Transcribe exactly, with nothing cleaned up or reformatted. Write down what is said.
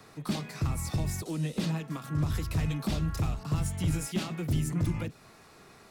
Hass, hoffst ohne Inhalt machen, mach ich keinen Konter. Hast dieses Jahr bewiesen, du